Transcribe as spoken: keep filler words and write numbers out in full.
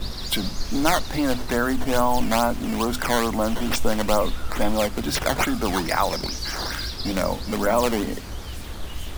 to not paint a fairy tale, not rose-colored lenses thing about family life, but just actually the reality. You know, the reality